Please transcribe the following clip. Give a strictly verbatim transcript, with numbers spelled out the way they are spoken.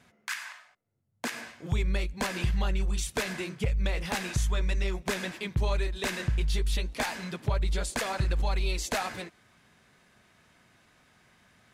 We make money, money we spending. Get mad honey, swimming in women. Imported linen, Egyptian cotton. The party just started, the party ain't stopping.